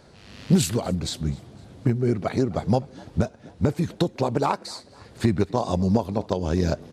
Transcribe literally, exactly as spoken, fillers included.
نزلوا على النسبيه، مين ما يربح يربح، ما ما فيك تطلع، بالعكس في بطاقه ممغنطه وهي